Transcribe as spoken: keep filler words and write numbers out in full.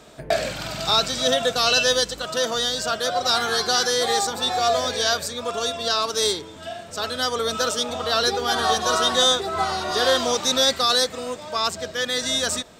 ਅੱਜ ਜਿਹੇ ਡਕਾਲੇ ਦੇ ਵਿੱਚ ਇਕੱਠੇ ਹੋਏ ਆ ਜੀ ਸਾਡੇ ਪ੍ਰਧਾਨ ਨਰੇਗਾ ਦੇ ਰੇਸ਼ਮ ਸਿੰਘ ਕਾਲੋਂ ਜੈਪ ਸਿੰਘ ਮਠੋਈ ਪੰਜਾਬ ਦੇ ਸਾਡੇ ਨਾਲ ਬਲਵਿੰਦਰ ਸਿੰਘ ਪਟਿਆਲੇ ਤੋਂ ਹੈ ਨਰਿੰਦਰ ਸਿੰਘ ਜਿਹੜੇ ਮੋਦੀ ਨੇ ਕਾਲੇ ਕਾਨੂੰਨ ਪਾਸ ਕੀਤੇ ਨੇ ਜੀ ਅਸੀਂ